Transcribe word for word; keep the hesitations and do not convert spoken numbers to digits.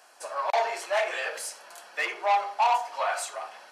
or all these negatives, they run off the glass rod.